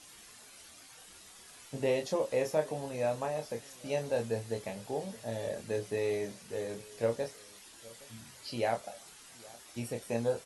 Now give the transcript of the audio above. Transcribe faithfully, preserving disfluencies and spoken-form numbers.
De hecho, esa comunidad maya se extiende desde Cancún, eh, desde, eh, creo que es Chiapas, y se extiende